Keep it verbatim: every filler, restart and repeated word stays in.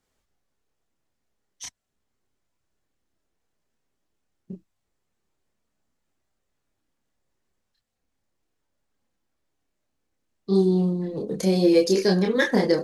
Ừm, thì chỉ cần nhắm mắt là được.